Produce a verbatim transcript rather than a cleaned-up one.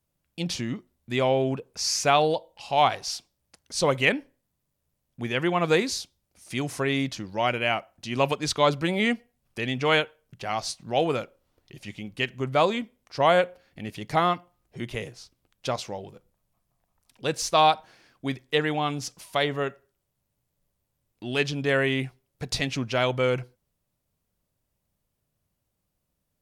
into the old sell highs. So again, with every one of these, feel free to write it out. Do you love what this guy's bringing you? Then enjoy it. Just roll with it. If you can get good value, try it. And if you can't, who cares? Just roll with it. Let's start with everyone's favorite legendary potential jailbird,